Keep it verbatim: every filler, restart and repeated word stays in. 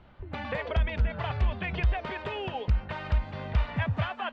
Tem pra mim, tem pra tu, tem que ser pitu.